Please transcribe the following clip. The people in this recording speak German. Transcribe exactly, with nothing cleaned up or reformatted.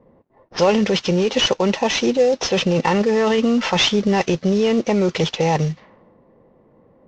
sollen durch genetische Unterschiede zwischen den Angehörigen verschiedener Ethnien ermöglicht werden.